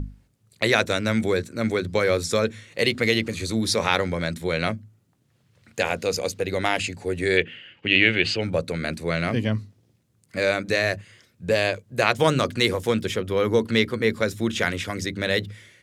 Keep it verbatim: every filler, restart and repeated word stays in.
Egyáltalán nem volt, nem volt baj azzal. Erik meg egyébként is az U huszonháromba ment volna. Tehát az, az pedig a másik, hogy, hogy a jövő szombaton ment volna. Igen. De, de, de hát vannak néha fontosabb dolgok, még, még ha ez furcsán is hangzik, mert egy,